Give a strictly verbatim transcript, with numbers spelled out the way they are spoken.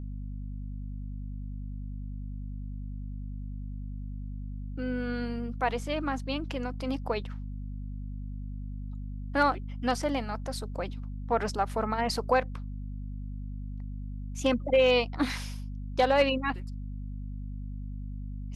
Mm, parece más bien que no tiene cuello. No, no se le nota su cuello por la forma de su cuerpo. Siempre, ya lo adivinas.